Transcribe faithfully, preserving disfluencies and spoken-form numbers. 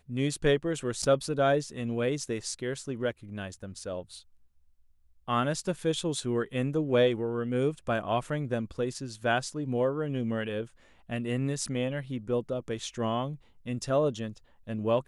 Newspapers were subsidized in ways they scarcely recognized themselves. Honest officials who were in the way were removed by offering them places vastly more remunerative, and in this manner he built up a strong, intelligent, and well